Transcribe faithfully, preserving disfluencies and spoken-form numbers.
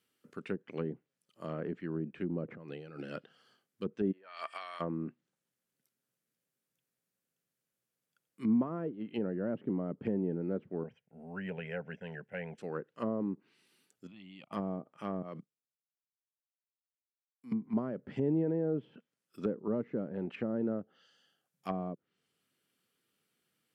particularly uh, if you read too much on the internet. But the uh, um, my, you know, you're asking my opinion, and that's worth really everything you're paying for it. Um, the uh, uh, my opinion is that Russia and China uh,